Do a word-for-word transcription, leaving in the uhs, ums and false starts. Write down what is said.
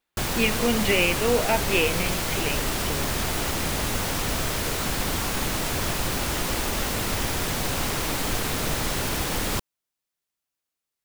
Il congedo avviene in silenzio.